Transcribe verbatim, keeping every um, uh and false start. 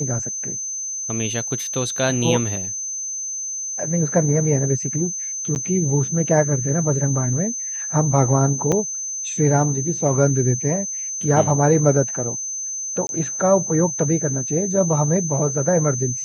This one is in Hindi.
नहीं गा सकते। हमेशा कुछ तो उसका वो नियम है। नहीं, उसका नियम ही है ना बेसिकली, क्योंकि वो उसमें क्या करते हैं ना बजरंग बाण में, हम भगवान को श्री राम जी की सौगंध देते हैं कि आप हम्म। हमारी मदद करो। तो इसका उपयोग तभी करना चाहिए जब हमें बहुत ज्यादा इमरजेंसी